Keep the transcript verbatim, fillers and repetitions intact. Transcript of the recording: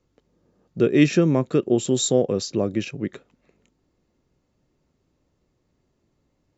the Asian market also saw a sluggish week